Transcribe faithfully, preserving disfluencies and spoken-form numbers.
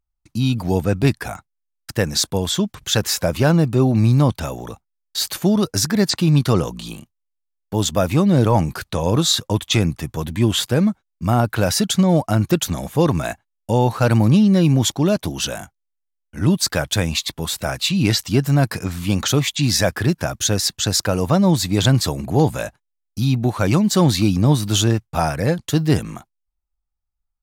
i głowę byka. W ten sposób przedstawiany był Minotaur, stwór z greckiej mitologii. Pozbawiony rąk tors, odcięty pod biustem, ma klasyczną antyczną formę o harmonijnej muskulaturze. Ludzka część postaci jest jednak w większości zakryta przez przeskalowaną zwierzęcą głowę i buchającą z jej nozdrzy parę czy dym.